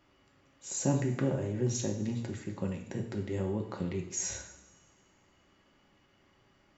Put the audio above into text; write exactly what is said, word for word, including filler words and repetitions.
some people are even struggling to feel connected to their work colleagues